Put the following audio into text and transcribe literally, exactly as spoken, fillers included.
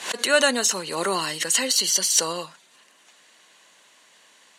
뛰어다녀서 여러 아이가 살 수 있었어.